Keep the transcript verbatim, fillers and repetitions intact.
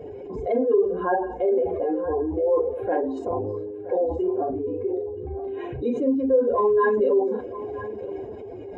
And we also have and make them have more French songs. All these are really good. Listen to those online, they also